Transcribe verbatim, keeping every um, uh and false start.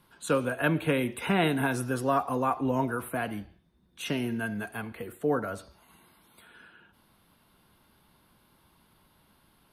So the M K ten has this lot, a lot longer fatty chain than the M K four does.